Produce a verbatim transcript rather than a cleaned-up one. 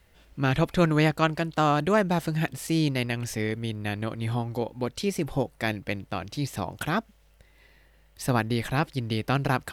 มาทบทวนไวยากรณ์กันต่อด้วยแบบฝึกหัด สี่ ในหนังสือมินนาโนะนิฮงโกะบทที่สิบหกกันเป็นตอนที่สองครับสวัสดีครับยินดีต้อนรับ